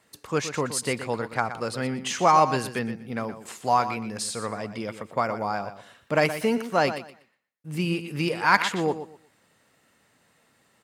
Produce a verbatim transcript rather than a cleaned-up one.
push towards stakeholder capitalism. I mean, Schwab has been, you know, flogging this sort of idea for quite a while. But I think, like, the the actual